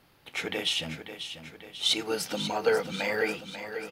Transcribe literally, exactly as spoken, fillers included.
Tradition. She was the mother of Mary.